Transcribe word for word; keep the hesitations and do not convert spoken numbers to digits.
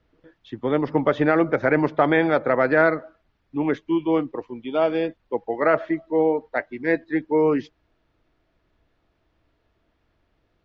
Se podemos compaxinalo, empezaremos tamén a traballar nun estudo en profundidade topográfico, taquimétrico,